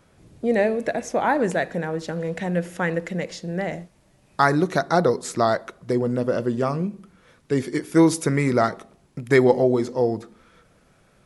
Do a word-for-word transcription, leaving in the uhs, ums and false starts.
You know, that's what I was like when I was young, and kind of find a connection there. I look at adults like they were never ever young. They, it feels to me like they were always old.